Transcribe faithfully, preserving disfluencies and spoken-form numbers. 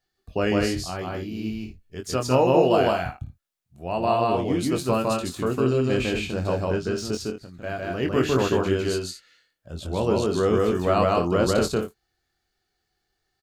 Place, that is, it's, it's a mobile app. Voila will use the funds to further the mission to help businesses combat labor shortages, as well as grow throughout the rest of